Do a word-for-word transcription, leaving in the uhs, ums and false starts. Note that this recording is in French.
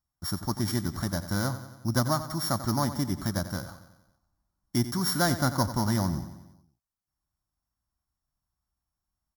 se protéger de prédateurs ou d'avoir tout simplement été des prédateurs. Et tout cela est incorporé en nous.